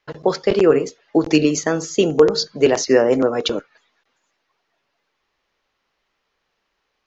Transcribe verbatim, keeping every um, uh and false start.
Los posteriores utilizan símbolos de la ciudad de Nueva York.